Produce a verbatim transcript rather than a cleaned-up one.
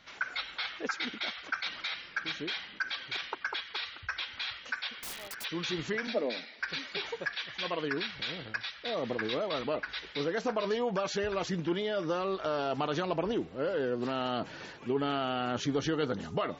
Sì, sì. Un sinfín, però... Una perdiu. Eh, una perdiu, eh? Bueno, bueno. Pues aquesta perdiu va ser la sintonia del eh, Marejant la perdiu, eh? D'una situació que teníem. Bueno,